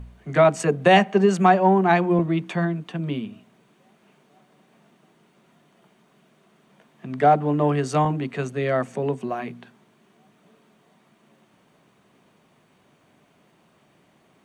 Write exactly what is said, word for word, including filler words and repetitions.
And God said, that that is my own I will return to me. And God will know his own because they are full of light.